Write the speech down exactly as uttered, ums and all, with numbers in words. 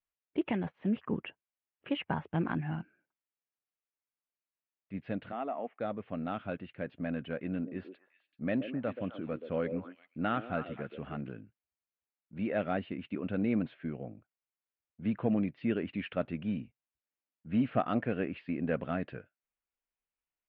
Die kann das ziemlich gut. Viel Spaß beim Anhören. Die zentrale Aufgabe von NachhaltigkeitsmanagerInnen ist, Menschen davon zu überzeugen, nachhaltiger zu handeln. Wie erreiche ich die Unternehmensführung? Wie kommuniziere ich die Strategie? Wie verankere ich sie in der Breite?